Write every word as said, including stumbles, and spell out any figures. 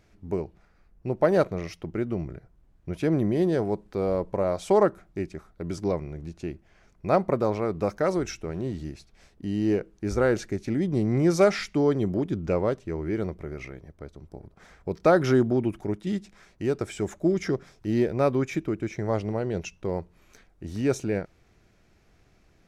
был. Ну, понятно же, что придумали. Но, тем не менее, вот э, про сорок этих обезглавленных детей нам продолжают доказывать, что они есть. И израильское телевидение ни за что не будет давать, я уверен, опровержение по этому поводу. Вот так же и будут крутить, и это все в кучу. И надо учитывать очень важный момент, что если